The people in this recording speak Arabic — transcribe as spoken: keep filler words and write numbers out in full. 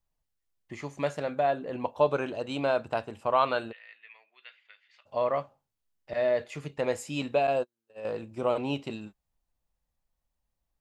تشوف مثلًا بقى ال المقابر القديمة بتاعة الفراعنة ال اللي موجودة في في سقارة، آآ تشوف التماثيل بقى ال الجرانيت ال